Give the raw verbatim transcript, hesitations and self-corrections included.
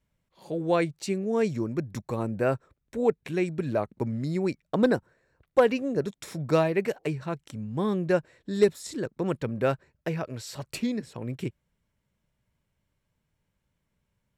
ꯍꯋꯥꯏ-ꯆꯦꯡꯋꯥꯏ ꯌꯣꯟꯕ ꯗꯨꯀꯥꯟꯗ ꯄꯣꯠ ꯂꯩꯕ ꯂꯥꯛꯄ ꯃꯤꯑꯣꯏ ꯑꯃꯅ ꯄꯔꯤꯡ ꯑꯗꯨ ꯊꯨꯒꯥꯏꯔꯒ ꯑꯩꯍꯥꯛꯀꯤ ꯃꯥꯡꯗ ꯂꯦꯞꯁꯤꯜꯂꯛꯄ ꯃꯇꯝꯗ ꯑꯩꯍꯥꯛꯅ ꯁꯥꯊꯤꯅ ꯁꯥꯎꯅꯤꯡꯈꯤ ꯫